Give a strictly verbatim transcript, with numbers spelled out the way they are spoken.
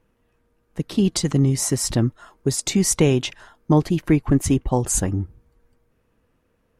The key to the new system was two-stage multi-frequency pulsing.